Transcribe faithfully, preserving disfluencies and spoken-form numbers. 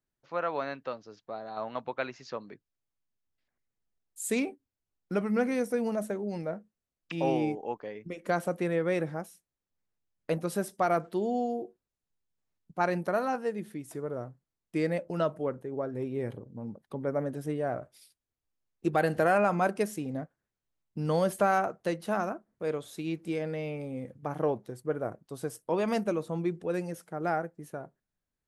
Fuera bueno entonces para un apocalipsis zombie. Sí, lo primero es que yo estoy en una segunda Oh, y ok. mi casa tiene verjas. Entonces, para tú, para entrar al edificio, ¿verdad? Tiene una puerta igual de hierro, normal, completamente sellada. Y para entrar a la marquesina, no está techada, pero sí tiene barrotes, ¿verdad? Entonces, obviamente los zombies pueden escalar, quizá,